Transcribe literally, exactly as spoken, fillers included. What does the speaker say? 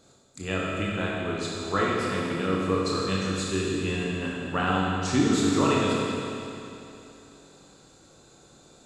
Yeah, the feedback was great, and we know folks are interested in round two, so joining us